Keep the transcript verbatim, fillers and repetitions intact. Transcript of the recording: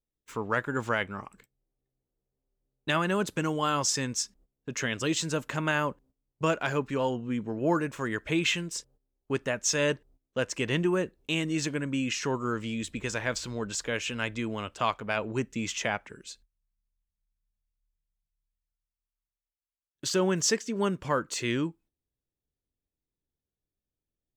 for Record of Ragnarok. Now, I know it's been a while since the translations have come out, but I hope you all will be rewarded for your patience. With that said, let's get into it, and these are going to be shorter reviews because I have some more discussion I do want to talk about with these chapters. So in sixty-one part two,